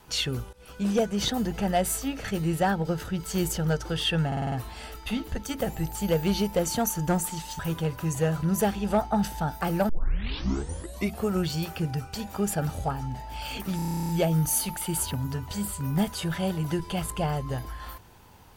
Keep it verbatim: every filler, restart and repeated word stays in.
chaud. Il y a des champs de canne à sucre et des arbres fruitiers sur notre chemin. Puis, petit à petit, la végétation se densifie. Après quelques heures, nous arrivons enfin à l'endroit écologique de Pico San Juan. Il y a une succession de piscines naturelles et de cascades.